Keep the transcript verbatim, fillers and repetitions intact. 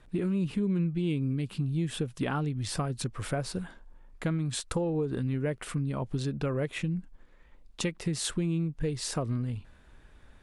The only human being making use of the alley besides the professor, coming stalwart and erect from the opposite direction, checked his swinging pace suddenly.